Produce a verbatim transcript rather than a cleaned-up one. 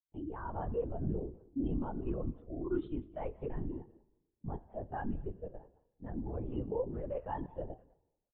ಯಾವಾಗೇ ಬಂದ್ರು ನಿಮ್ಮಲ್ಲಿ ಒಂದು ಚೂರು ಶಿಸ್ತಾಯ್ತಿರಂಗಿಲ್ಲ. ಮತ್ತೆ ತಾನೇ ಸಿಗ್ತದ ನಂಗೆ ಒಳ್ಳೆ ಹೋಗ್ಲೇಬೇಕು ಅನ್ಸದ.